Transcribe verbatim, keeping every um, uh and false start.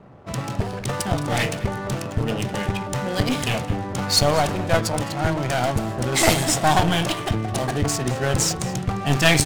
Oh, right. Really great. Really? Yeah. So I think that's all the time we have for this installment of Big City Grits. And thanks